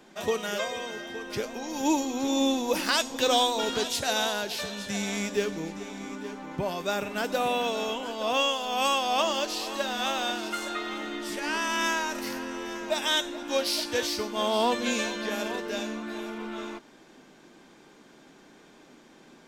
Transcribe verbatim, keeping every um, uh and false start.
کند که او حق را به چشم دیده بود باور نداشته است. چرخ به انگشت شما می گردد